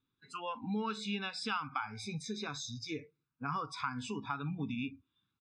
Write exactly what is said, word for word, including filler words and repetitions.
说摩西呢向百姓赐下十诫，然后阐述他的目的。